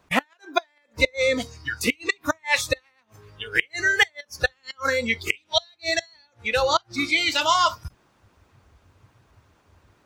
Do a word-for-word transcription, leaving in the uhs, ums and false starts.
had a bad game, your team it crashed out, your internet's down, and you keep lagging out. You know what, G G's, I'm off.